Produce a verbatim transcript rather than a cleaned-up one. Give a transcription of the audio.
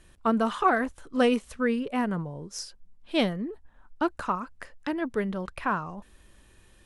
On the hearth lay three animals, hen, a cock, and a brindled cow.